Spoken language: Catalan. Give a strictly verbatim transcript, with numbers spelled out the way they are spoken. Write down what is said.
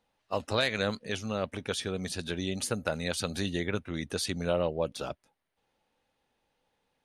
El Telegram és una aplicació de missatgeria instantània senzilla i gratuïta similar al WhatsApp.